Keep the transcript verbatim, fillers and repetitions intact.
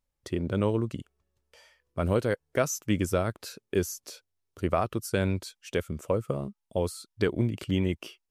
Themen der Neurologie. Mein heutiger Gast, wie gesagt, ist Privatdozent Steffen Pfeuffer aus der Uniklinik